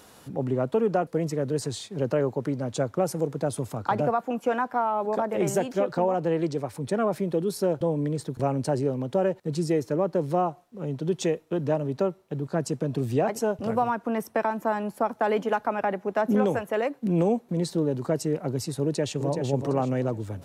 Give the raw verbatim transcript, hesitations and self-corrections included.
obligatoriu, dar părinții care doresc să-și retragă copiii din acea clasă vor putea să o facă. Adică dar, va funcționa ca ora ca, de religie? Exact, ca, ca ora de religie va funcționa, va fi introdusă, domnul ministru va anunța zilele următoare, decizia este luată, va introduce de anul viitor educație pentru viață. Adică nu va mai pune speranța în soarta legii la Camera Deputaților, nu, să înțeleg? Nu, ministrul educației a găsit soluția și o vom prelua noi la guvern.